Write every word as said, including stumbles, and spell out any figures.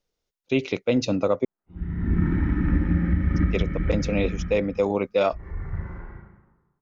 Riiklik pension tagab kirjutab pensionisüsteemide uurija